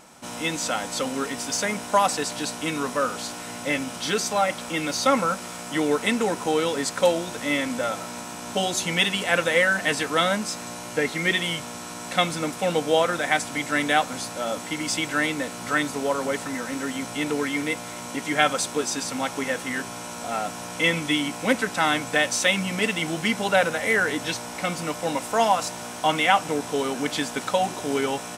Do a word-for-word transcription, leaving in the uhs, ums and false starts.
inside. So we're, it's the same process, just in reverse. And just like in the summer, your indoor coil is cold and uh, pulls humidity out of the air as it runs. The humidity comes in the form of water that has to be drained out. There's a P V C drain that drains the water away from your indoor, indoor unit if you have a split system like we have here. Uh, in the wintertime, that same humidity will be pulled out of the air. It just comes in the form of frost on the outdoor coil, which is the cold coil